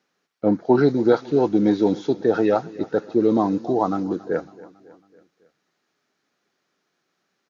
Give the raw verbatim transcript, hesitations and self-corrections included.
Un projet d'ouverture de maison Soteria est actuellement en cours en Angleterre.